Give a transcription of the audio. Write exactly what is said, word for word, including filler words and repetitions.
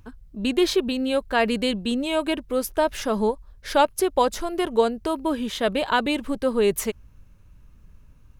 বিদেশী বিনিয়োগকারীদের বিনিয়োগের প্রস্তাব সহ সবচেয়ে পছন্দের গন্তব্য হিসাবে আবির্ভূত হয়েছে।